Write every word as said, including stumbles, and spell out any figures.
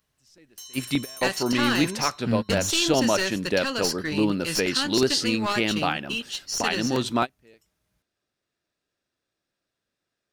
Safety battle for me. We've talked about that so much in depth over Blue in the Face. Lewis seeing Cam Bynum. Bynum was my